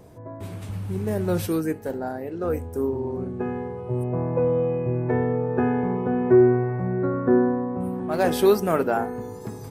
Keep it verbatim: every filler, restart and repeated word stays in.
ಇಲ್ಲೇ ಎಲ್ಲೋ ಶೂಸ್ ಇತ್ತಲ್ಲ, ಎಲ್ಲೋ ಇತ್ತು. ಮಗ ಶೂಸ್ ನೋಡ್ದ?